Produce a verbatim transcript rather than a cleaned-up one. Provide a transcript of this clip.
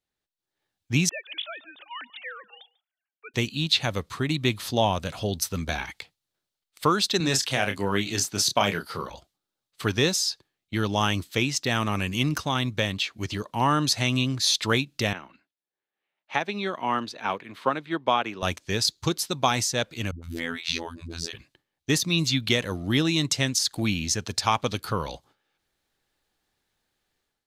These exercises aren't terrible, but they each have a pretty big flaw that holds them back. First in this category is the spider curl. For this, you're lying face down on an inclined bench with your arms hanging straight down. Having your arms out in front of your body like this puts the bicep in a very shortened position. This means you get a really intense squeeze at the top of the curl.